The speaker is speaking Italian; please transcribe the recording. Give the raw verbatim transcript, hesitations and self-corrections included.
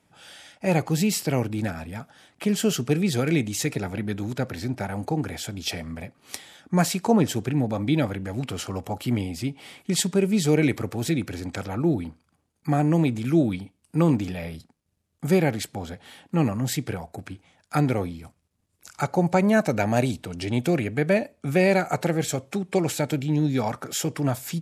Era così straordinaria che il suo supervisore le disse che l'avrebbe dovuta presentare a un congresso a dicembre. Ma siccome il suo primo bambino avrebbe avuto solo pochi mesi, il supervisore le propose di presentarla a lui, ma a nome di lui, non di lei. Vera rispose: «No, no, non si preoccupi, andrò io». Accompagnata da marito, genitori e bebè, Vera attraversò tutto lo stato di New York sotto una fitta